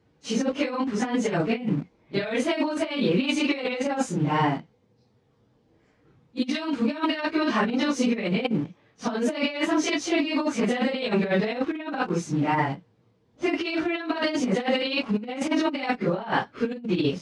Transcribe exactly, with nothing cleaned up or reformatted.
지속해온 부산 지역은 열세 곳의 예비지교회를 세웠습니다. 이 중 부경대학교 다민족 지교회는 전세계 삼십칠 개국 제자들이 연결돼 훈련받고 있습니다. 특히 훈련받은 제자들이 국내 세종대학교와 부룬디,